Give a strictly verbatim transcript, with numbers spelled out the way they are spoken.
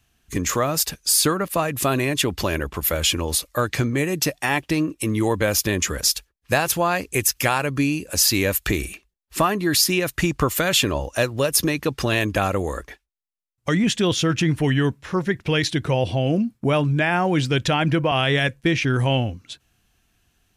Entrust certified financial planner professionals are committed to acting in your best interest. That's why it's got to be a C F P. Find your C F P professional at lets make a plan dot org. Are you still searching for your perfect place to call home? Well, now is the time to buy at Fisher Homes.